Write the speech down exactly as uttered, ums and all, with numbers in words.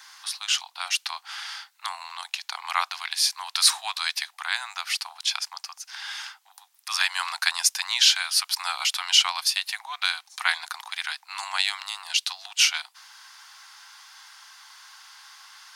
услышал, да, что, ну, многие там радовались, ну, вот исходу этих брендов, что вот сейчас мы тут займем наконец-то ниши. Собственно, а что мешало все эти годы правильно конкурировать? Ну, мое мнение, что лучше